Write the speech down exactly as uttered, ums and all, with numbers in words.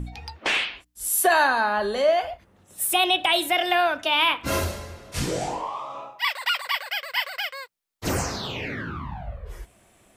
साले सैनिटाइजर लो क्या?